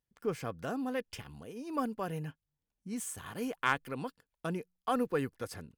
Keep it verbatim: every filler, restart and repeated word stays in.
को शब्द मलाई ठ्याम्मै मन परेन। यी साह्रै आक्रामक अनि अनुपयुक्त छन्।